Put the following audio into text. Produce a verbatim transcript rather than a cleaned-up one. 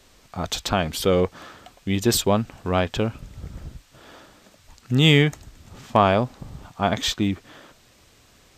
at a time. So we use this one, writer, new file. I actually